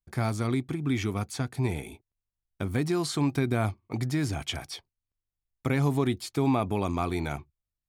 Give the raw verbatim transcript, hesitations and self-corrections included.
kázali približovať sa k nej. Vedel som teda, kde začať. Prehovoriť to ma bola malina.